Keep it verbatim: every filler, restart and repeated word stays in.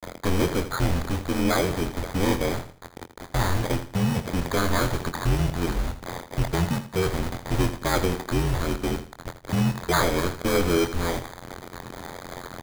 The little prince was delighted to hear this, and as soon as he got out of the queen's room, he sent his servant to his father's greenhouses to inquire for a road price.